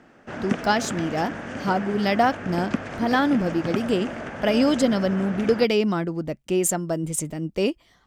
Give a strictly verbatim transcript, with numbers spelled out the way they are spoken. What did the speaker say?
ಮತ್ತು ಕಾಶ್ಮೀರ ಹಾಗೂ ಲಡಾಖ್‌ನ ಫಲಾನುಭವಿಗಳಿಗೆ ಪ್ರಯೋಜನವನ್ನು ಬಿಡುಗಡೆ ಮಾಡುವುದಕ್ಕೆ ಸಂಬಂಧಿಸಿದಂತೆ